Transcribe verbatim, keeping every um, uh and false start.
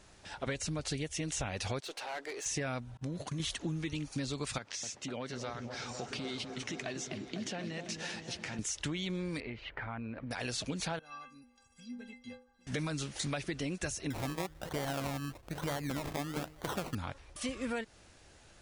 Aber jetzt mal zur jetzigen Zeit. Heutzutage ist ja Buch nicht unbedingt mehr so gefragt. Die Leute sagen, okay, ich, ich kriege alles im Internet, ich kann streamen, ich kann mir alles runterladen. Wie überlebt ihr? Wenn man so zum Beispiel denkt, dass in Homburg der Bibliothek geschlossen hat. Sie über